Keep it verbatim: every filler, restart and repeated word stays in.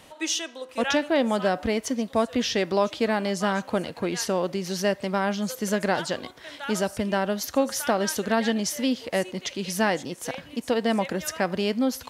Očekujemo da predsjednik potpiše blokirane zakone koji su od izuzetne važnosti za građane. Iza Pendarovskog stali su građani svih etničkih zajednica i to je demokratska vrijednost